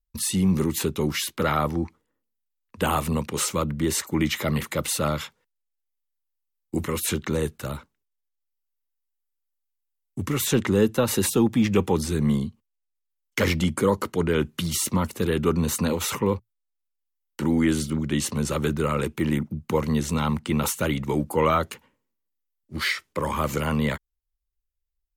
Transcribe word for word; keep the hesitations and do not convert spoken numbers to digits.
cím v ruce touž zprávu, dávno po svatbě s kuličkami v kapsách, uprostřed léta. Uprostřed léta se stoupíš do podzemí, každý krok podél písma, které dodnes neoschlo, průjezdu, kde jsme za vedra lepili úporně známky na starý dvoukolák, už prohavrany jak